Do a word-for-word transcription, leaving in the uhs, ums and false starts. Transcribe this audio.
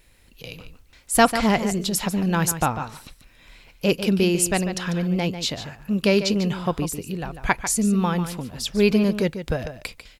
you. Self-care isn't just having a nice bath. It can be spending time in nature, engaging in hobbies that you love, practicing mindfulness, reading a good book,